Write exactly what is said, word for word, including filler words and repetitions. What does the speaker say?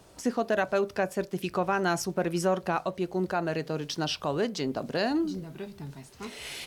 Psychoterapeutka, certyfikowana superwizorka, opiekunka merytoryczna szkoły. Dzień dobry. Dzień dobry, witam Państwa.